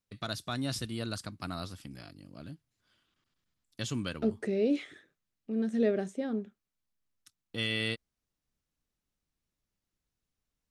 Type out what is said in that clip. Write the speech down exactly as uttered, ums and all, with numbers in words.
Para España serían las campanadas de fin de año, ¿vale? Es un verbo. Ok, una celebración. Eh,